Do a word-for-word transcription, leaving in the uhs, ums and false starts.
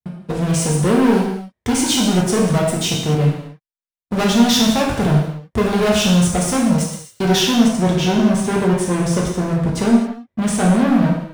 вместе с Делуэй, тысяча девятьсот двадцать четыре. Важнейшим фактором, повлиявшим на способность и решимость Вирджинии следовать своим собственным путем, несомненно,